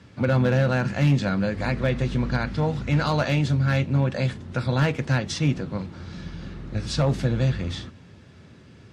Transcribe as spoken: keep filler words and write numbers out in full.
Maar dan weer heel erg eenzaam. Dat ik eigenlijk weet dat je elkaar toch in alle eenzaamheid nooit echt tegelijkertijd ziet. Ook wel dat het zo ver weg is.